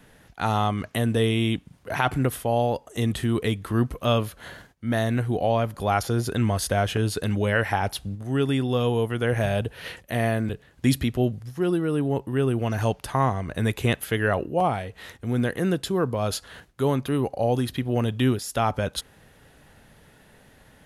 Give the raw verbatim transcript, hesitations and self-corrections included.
um, and they happen to fall into a group of men who all have glasses and mustaches and wear hats really low over their head, and these people really really really want to help Tom, and they can't figure out why. And when they're in the tour bus going through, all these people want to do is stop at